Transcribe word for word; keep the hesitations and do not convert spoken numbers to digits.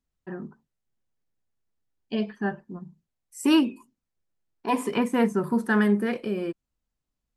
Claro, exacto. Sí, es, es eso, justamente.